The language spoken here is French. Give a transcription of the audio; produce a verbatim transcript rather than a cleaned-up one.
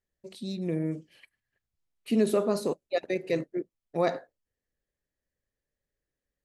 qui ne, qui ne soit pas sorti avec quelqu'un. Ouais.